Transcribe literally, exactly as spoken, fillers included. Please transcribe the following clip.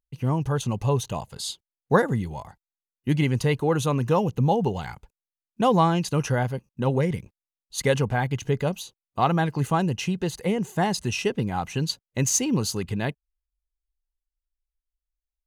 Make your own personal post office, wherever you are. You can even take orders on the go with the mobile app. No lines, no traffic, no waiting. Schedule package pickups, automatically find the cheapest and fastest shipping options, and seamlessly connect